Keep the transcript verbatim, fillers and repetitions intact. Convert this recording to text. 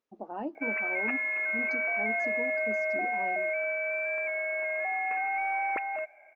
Breiten Raum hielt die Kreuzigung Christi ein.